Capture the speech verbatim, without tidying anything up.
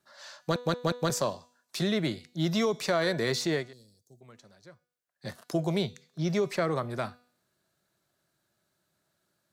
먼저 빌립이 이디오피아의 내시에게 복음을 전하죠. 네, 복음이 이디오피아로 갑니다.